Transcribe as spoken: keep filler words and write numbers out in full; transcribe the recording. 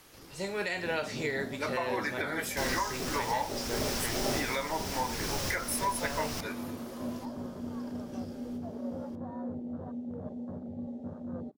I think we'd ended up here because la parole est à Monsieur Jean-Yves Laurent pour soutenir l'amendement numéro quatre cent cinquante-neuf.